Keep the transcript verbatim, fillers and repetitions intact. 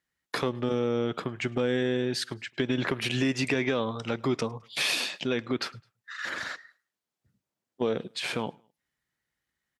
Comme, euh, comme du Maes, comme du Penel, comme du Lady Gaga, hein, la goat, hein. La goat. Ouais, différent.